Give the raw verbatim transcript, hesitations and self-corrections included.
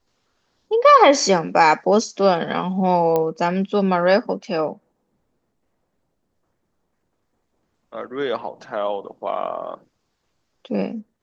应该还行吧，波士顿，然后咱们做 Marriott Hotel。呃，瑞 Hotel 的话，对，